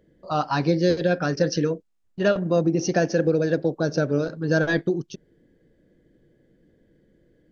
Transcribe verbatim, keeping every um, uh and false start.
আহ, আগে যেটা কালচার ছিল, যেটা ব- বিদেশি কালচার বলো বা যেটা পপ কালচার বলো, যারা একটু উচ্চ